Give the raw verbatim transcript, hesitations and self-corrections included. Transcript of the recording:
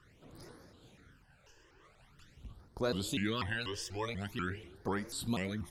Glad to see you on here this morning with your bright smiling